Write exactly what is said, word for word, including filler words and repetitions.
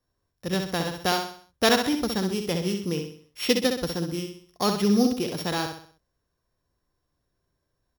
رفتہ رفتہ ترقی پسندی تحریک میں شدت پسندی اور جمود کے اثرات